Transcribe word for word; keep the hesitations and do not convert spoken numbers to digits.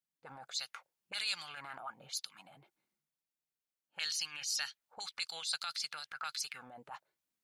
pettymykset ja riemullinen onnistuminen. Helsingissä huhtikuussa kaksituhattakaksikymmentä